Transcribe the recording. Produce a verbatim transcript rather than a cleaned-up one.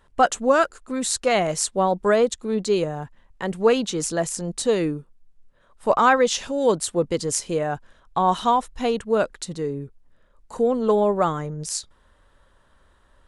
But work grew scarce while bread grew dear, and wages lessened too. For Irish hordes were bid us here our half-paid work to do. Corn Law Rhymes.